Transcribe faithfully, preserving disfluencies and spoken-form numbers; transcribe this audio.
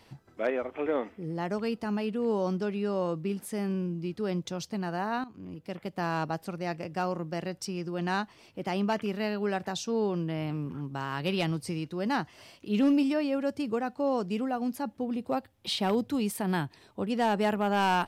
Bai, arratsaldeon. Laurogeita hamairu ondorio biltzen dituen txostena da, ikerketa batzordeak gaur berretsi duena, eta hainbat irregulartasun eh, ba, agerian utzi dituena. Hiru milioi eurotik gorako diru laguntza publikoak xautu izana. Hori da behar bada